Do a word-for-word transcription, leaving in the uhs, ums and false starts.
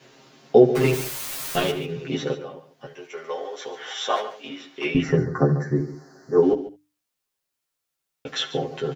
Opening mining is allowed under the laws of Southeast Asian country. The world exporter